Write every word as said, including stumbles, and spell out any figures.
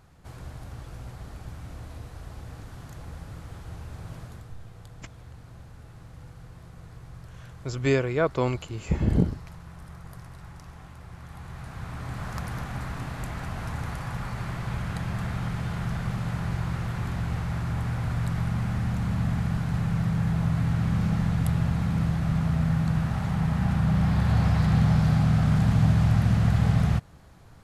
Сбер, я тонкий.